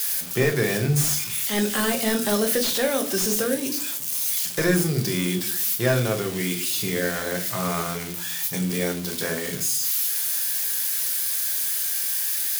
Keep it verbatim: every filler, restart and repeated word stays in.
Bibbins. And I am Ella Fitzgerald. This is The Read. It is indeed yet another week here on In the End of Days.